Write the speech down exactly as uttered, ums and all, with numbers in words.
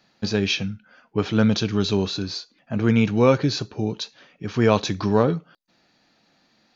organization with limited resources, and we need workers' support if we are to grow